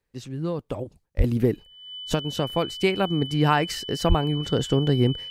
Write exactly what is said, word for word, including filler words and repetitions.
videre dog alligevel. Sådan så folk stjæler dem, men de har ikke så mange juletræer stående derhjemme.